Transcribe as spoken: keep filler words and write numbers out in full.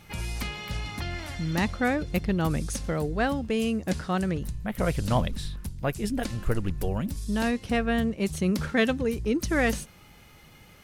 Macroeconomics for a well-being economy. Macroeconomics? Like, isn't that incredibly boring? No, Kevin, it's incredibly interesting.